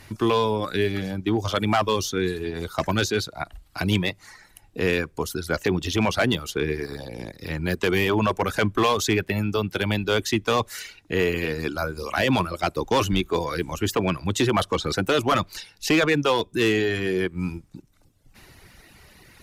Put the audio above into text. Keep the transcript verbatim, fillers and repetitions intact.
ejemplo, eh, dibujos animados eh, japoneses, anime, eh, pues desde hace muchísimos años. Eh, en E T V uno, por ejemplo, sigue teniendo un tremendo éxito eh, la de Doraemon, el gato cósmico. Hemos visto, bueno, muchísimas cosas. Entonces, bueno, sigue habiendo... Eh,